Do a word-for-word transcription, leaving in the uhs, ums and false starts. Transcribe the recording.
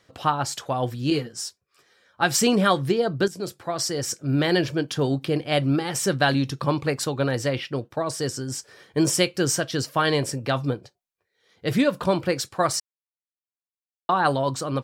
the past twelve years. I've seen how their business process management tool can add massive value to complex organizational processes in sectors such as finance and government. If you have complex process dialogues on the